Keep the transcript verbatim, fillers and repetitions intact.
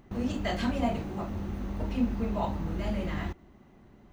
เฮ้ยแต่ถ้ามีอะไรเดี๋ยวกูแบบกูพิมพ์คุยบอกกับมึงได้เลยนะ